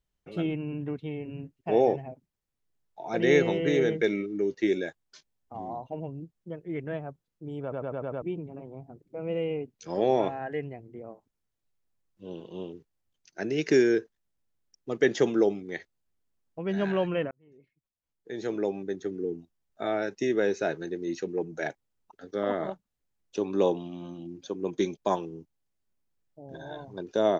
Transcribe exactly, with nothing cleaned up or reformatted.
ทั้งนั้นทีนรูทีนขนาโอ้ดนั้นนะครับอ๋ออันนี้พอดีของพี่มันเป็นรูทีนเลยอ๋ออืมของผมอย่างอื่นด้วยครับมีแบบแบบแบบแบบวิ่งอะไรอย่างเงี้ยครับก็ไม่ได้อ๋อมาเล่นอย่างเดียวอืมอืมอันนี้คือมันเป็นชมรมไงผมเป็นชมรมอ่าเลยเหรอพี่เป็นชมรมเป็นชมรมอ่าที่บริษัทมันจะมีชมรมแบดแล้วก็โอ้โหชมรมชมรมปิงปองอ๋ออ่ามันก็